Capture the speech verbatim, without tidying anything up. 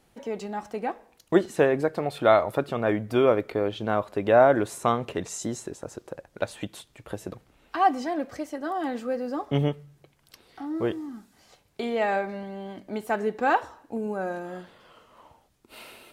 Avec Jenna Ortega? Oui, c'est exactement celui-là. En fait, il y en a eu deux avec euh, Jenna Ortega, le cinq et le six, et ça, c'était la suite du précédent. Ah, déjà, le précédent, elle jouait dedans? mm-hmm. Ah. Oui. Et, euh, mais ça faisait peur ou euh...